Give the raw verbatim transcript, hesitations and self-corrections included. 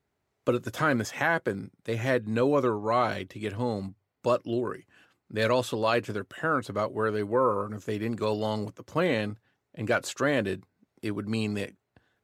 But at the time this happened, they had no other ride to get home but Lori. They had also lied to their parents about where they were, and if they didn't go along with the plan and got stranded, it would mean that